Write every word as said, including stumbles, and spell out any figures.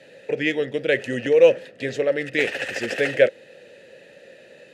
Diego en contra de Kyojuro, quien solamente se está encargando